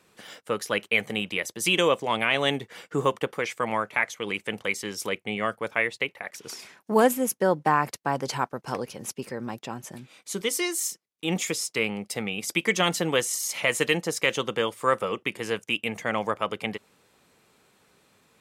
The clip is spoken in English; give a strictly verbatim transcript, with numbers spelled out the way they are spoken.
folks like Anthony D'Esposito of Long Island, who hope to push for more tax relief in places like New York with higher state taxes. Was this bill backed by the top Republican, Speaker Mike Johnson? So this is interesting to me. Speaker Johnson was hesitant to schedule the bill for a vote because of the internal Republican